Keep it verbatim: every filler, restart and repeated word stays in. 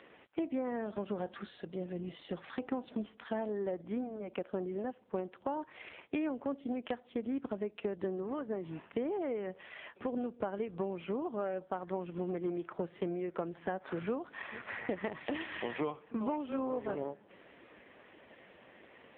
Eh bien, bonjour à tous, bienvenue sur Fréquence Mistral Digne quatre-vingt-dix-neuf point trois et on continue Quartier Libre avec de nouveaux invités pour nous parler. Bonjour, pardon, je vous mets les micros, c'est mieux comme ça toujours. Bonjour. Bonjour. Bonjour.